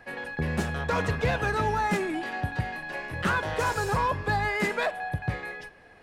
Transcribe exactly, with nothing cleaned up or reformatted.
Don't you give it away. I'm coming home, baby.